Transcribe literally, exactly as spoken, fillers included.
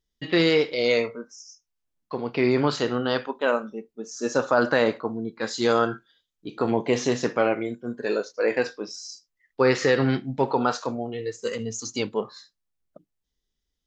eh, pues, como que vivimos en una época donde pues esa falta de comunicación y como que ese separamiento entre las parejas pues puede ser un, un poco más común en este, en estos tiempos.